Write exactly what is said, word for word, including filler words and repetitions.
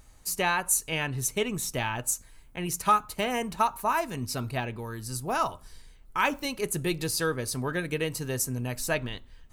stats and his hitting stats, and he's top ten, top five in some categories as well. I think it's a big disservice, and we're going to get into this in the next segment,